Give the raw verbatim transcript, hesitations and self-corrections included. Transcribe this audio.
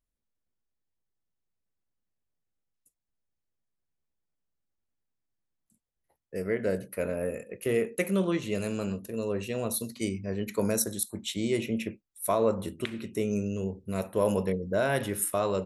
É verdade, cara. É é que é tecnologia, né, mano? Tecnologia é um assunto que a gente começa a discutir, a gente fala de tudo que tem no, na atual modernidade, fala